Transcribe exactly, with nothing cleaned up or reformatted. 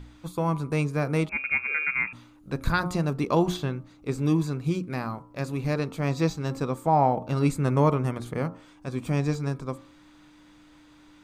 storms and things of that nature. The content of the ocean is losing heat now as we head and transition into the fall, at least in the northern hemisphere, as we transition into the